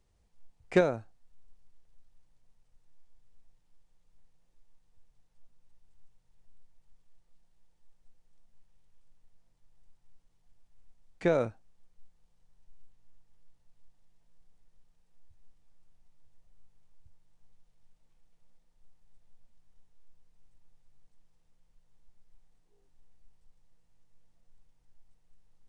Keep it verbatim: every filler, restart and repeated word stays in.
que, que,